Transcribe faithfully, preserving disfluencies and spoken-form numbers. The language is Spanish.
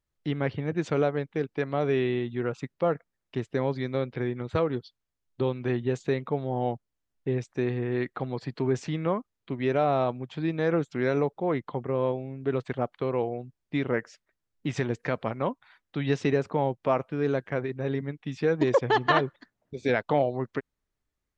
Imagínate solamente el tema de Jurassic Park, que estemos viendo entre dinosaurios, donde ya estén como, este, como si tu vecino tuviera mucho dinero, estuviera loco y compró un Velociraptor o un T-Rex y se le escapa, ¿no? Tú ya serías como parte de la cadena alimenticia de ese animal. Entonces era como muy peligroso.